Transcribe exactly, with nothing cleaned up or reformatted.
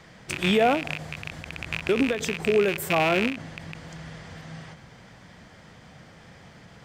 ihr irgendwelche Kohle zahlen,